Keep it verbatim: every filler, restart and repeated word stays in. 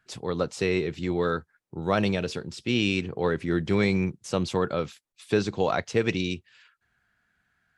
or let's say if you were running at a certain speed, or if you're doing some sort of physical activity,